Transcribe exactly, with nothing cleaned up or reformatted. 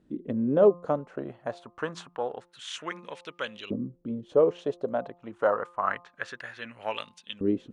In no country has the principle of the swing of the pendulum been so systematically verified as it has in Holland in recent